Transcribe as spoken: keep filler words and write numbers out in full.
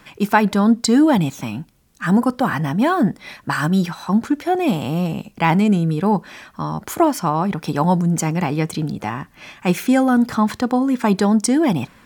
If I don't do anything, 아무것도 안 하면 마음이 영 불편해 라는 의미로 어, 풀어서 이렇게 영어 문장을 알려드립니다. I feel uncomfortable if I don't do anything.